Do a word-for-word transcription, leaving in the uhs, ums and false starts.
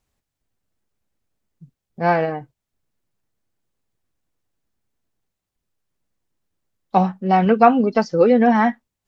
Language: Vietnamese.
Rồi rồi. Ồ, làm nước mắm cho sữa vô nữa hả?